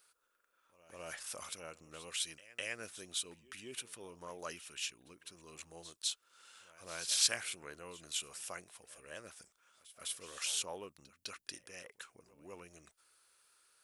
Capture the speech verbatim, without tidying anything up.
but I thought I'd never seen anything so beautiful in my life as she looked in those moments, and I had certainly never been so thankful for anything as for our solid and dirty deck when willing and